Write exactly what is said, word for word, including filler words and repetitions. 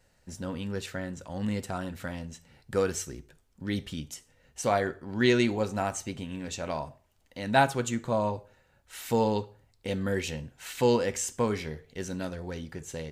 no English friends, only Italian friends, go to sleep, repeat. So I really was not speaking English at all. And that's what you call full immersion. Full exposure is another way you could say it.